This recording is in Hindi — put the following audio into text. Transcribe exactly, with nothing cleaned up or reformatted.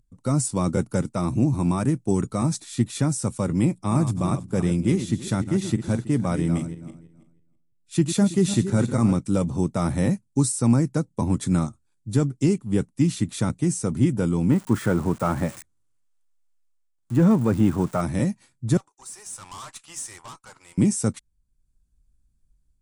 आपका स्वागत करता हूं हमारे पॉडकास्ट शिक्षा सफर में। आज बात करेंगे शिक्षा के शिखर के बारे में। शिक्षा के शिखर का मतलब होता है उस समय तक पहुंचना जब एक व्यक्ति शिक्षा के सभी दलों में कुशल होता है। यह वही होता है जब उसे समाज की सेवा करने में सक्षम